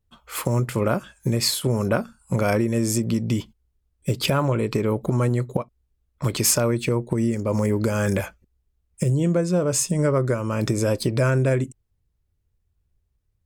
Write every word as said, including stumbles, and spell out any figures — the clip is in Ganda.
Fontula ne Ssunda ng'ali ne Zigidi ekyamuleetera okumanyikwa mu kisaawe ky'okuyimba mu Uganda. Ennyimba ze abasinga bagamba nti za kidandali.